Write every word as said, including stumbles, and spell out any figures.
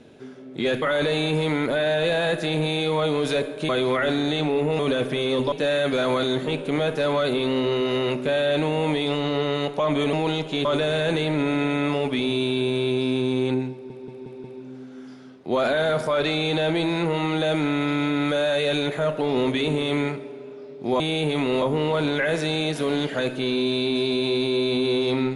يتلو عليهم آياته ويزكي ويعلمهم الكتاب والحكمة وإن كانوا من قبل لفي ضلال مبين وآخرين منهم لما يلحقوا بهم وفيهم وهو العزيز الحكيم.